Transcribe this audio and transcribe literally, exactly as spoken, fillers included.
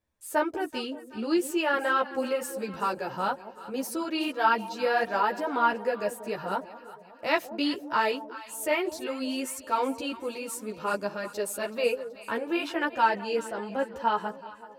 सम्प्रति Louisiana police विभागः, Missouri राज्य राजमार्गगस्त्यः, F B I, Saint Louis county police विभागः च सर्वे अन्वेषणकार्ये सम्बद्धाः।